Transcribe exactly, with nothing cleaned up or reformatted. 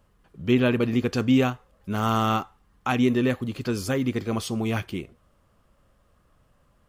Bella alibadilika tabia na aliendelea kujikita zaidi katika masomo yake.